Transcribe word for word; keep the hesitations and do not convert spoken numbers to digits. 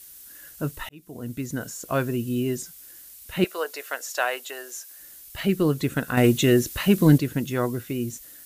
of people in business over the years, people at different stages, people of different ages, people in different geographies,